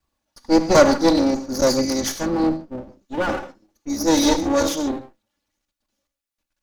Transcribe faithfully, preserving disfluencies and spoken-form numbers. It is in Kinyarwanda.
twe byaragenewe kuzabiheshwa n'uko twizeye uwazuwe.